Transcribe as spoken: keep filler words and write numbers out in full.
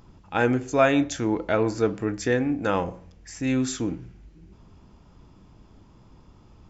I'm flying to Azerbaijan now See you soon